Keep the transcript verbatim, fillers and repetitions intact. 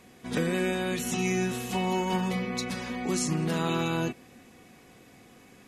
Earth you formed was not